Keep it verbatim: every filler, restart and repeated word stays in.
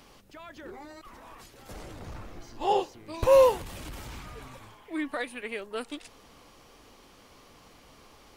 Oh! We probably should have healed them.